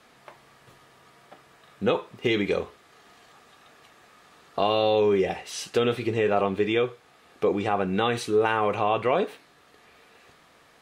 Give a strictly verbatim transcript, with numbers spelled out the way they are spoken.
Nope, here we go. Oh yes, don't know if you can hear that on video, but we have a nice loud hard drive.